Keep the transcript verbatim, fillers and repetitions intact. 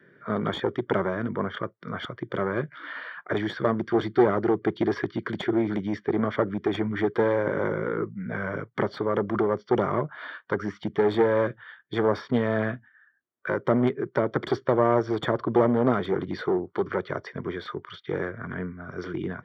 našel ty pravé, nebo našla, našla ty pravé. A když už se vám vytvoří to jádro pěti, deseti klíčových lidí, s kterými fakt víte, že můžete pracovat a budovat to dál, tak zjistíte, že, že vlastně tam ta, ta představa ze začátku byla mylná, že lidi jsou podvraťáci, nebo že jsou prostě, já nevím, zlí.